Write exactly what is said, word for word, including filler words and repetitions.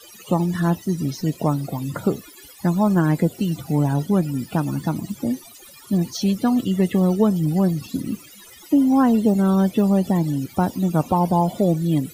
装他自己是观光客，然后拿一个地图来问你干嘛干嘛的。那其中一个就会问你问题，另外一个呢就会在你包那个包包后面